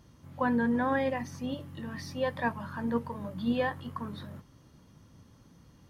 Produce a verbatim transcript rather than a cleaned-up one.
Cuando no era así, lo hacía trabajando como guía y consultor.